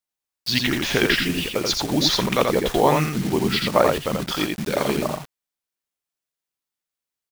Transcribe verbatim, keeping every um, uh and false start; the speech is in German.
Sie gilt fälschlich als Gruß von Gladiatoren im Römischen Reich beim Betreten der Arena.